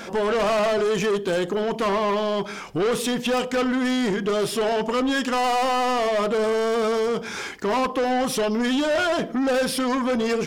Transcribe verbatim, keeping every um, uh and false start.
Pour aller, j'étais content, aussi fier que lui de son premier grade. Quand on s'ennuyait, les souvenirs